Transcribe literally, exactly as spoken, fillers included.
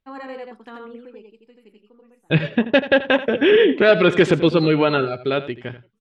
Ahora haber acostado a mi hijo y aquí estoy feliz conversando. Claro, pero es que se puso muy buena la plática.